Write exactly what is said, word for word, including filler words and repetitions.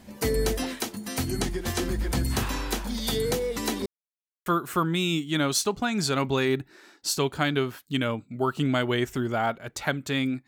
You're making it, you're making it. Yeah. For for me, you know, still playing Xenoblade, still kind of, you know, working my way through that, attempting